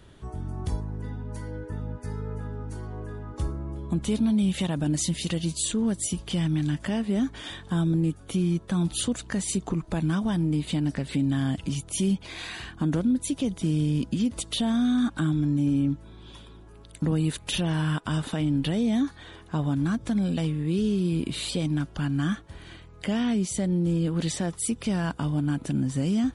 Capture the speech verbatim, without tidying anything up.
Anterina ny fiarabana sy ny firarisoa atsika mianakavy a amin'ity tantsoroka sy kolompanao an'ny fianakaviana ity. Androany motsika dia hiditra amin'ny lohahevitra hafa indray a ao anatin'ilay hoe fiainam-panahy ka isan'ny ho resantsika ao anatin'izay a